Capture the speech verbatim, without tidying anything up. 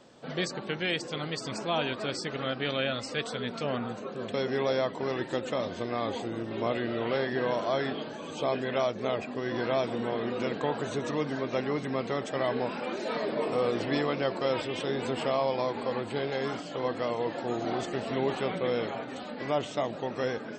Biskup je bio isto na misnom slavlju, to je sigurno bilo jedan svečani ton. To. to je bila jako velika čast za nas, Marinu legiju, a i sami rad naš koji radimo, da koliko se trudimo da ljudima dočaramo e, zbivanja koja su se izdešavala oko rođenja Isusovoga, oko uskrsnuća, to je, znaš sam koliko je